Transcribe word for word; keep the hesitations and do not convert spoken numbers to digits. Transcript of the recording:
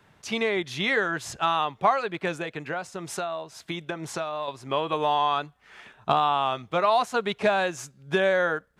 teenage years, um, partly because they can dress themselves, feed themselves, mow the lawn, um, but also because they're